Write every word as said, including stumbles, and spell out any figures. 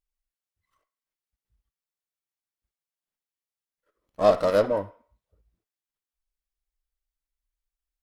Ah, carrément.